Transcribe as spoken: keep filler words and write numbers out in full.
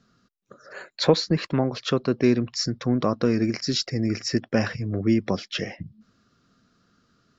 Цус нэгт монголчуудад дээрэмдсэн түнд одоо эргэлзэж тэнэгэлзээд байх юм үгүй болжээ.